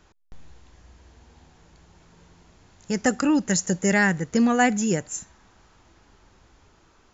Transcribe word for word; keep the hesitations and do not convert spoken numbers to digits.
это круто что ты рада ты молодец